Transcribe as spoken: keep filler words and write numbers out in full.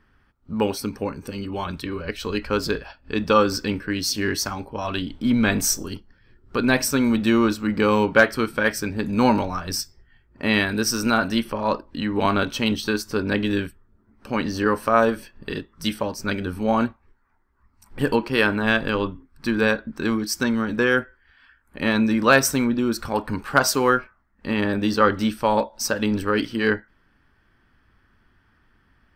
most important thing you want to do, actually, because it, it does increase your sound quality immensely. But next thing we do is we go back to effects and hit normalize. And this is not default. You want to change this to negative zero point zero five. It defaults negative one. Hit OK on that. It'll do that, do its thing right there. And the last thing we do is called compressor. And these are default settings right here.